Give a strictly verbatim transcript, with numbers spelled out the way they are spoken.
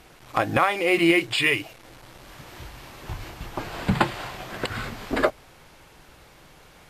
a nine eighty-eight G.